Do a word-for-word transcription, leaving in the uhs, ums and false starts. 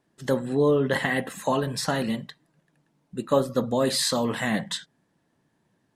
The world had fallen silent, because the boy's soul had.